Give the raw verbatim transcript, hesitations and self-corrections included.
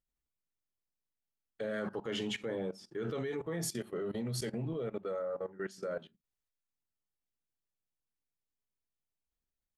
É, pouca gente conhece. Eu também não conhecia, foi- eu vim no segundo ano da, da universidade.